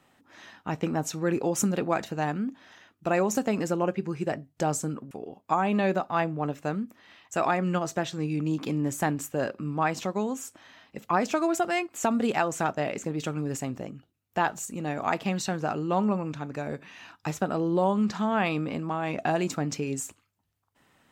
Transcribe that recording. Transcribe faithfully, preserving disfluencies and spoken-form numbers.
I think that's really awesome that it worked for them. But I also think there's a lot of people who that doesn't for. I know that I'm one of them. So I'm not especially unique in the sense that my struggles, if I struggle with something, somebody else out there is going to be struggling with the same thing. That's, you know, I came to terms with that a long, long, long time ago. I spent a long time in my early twenties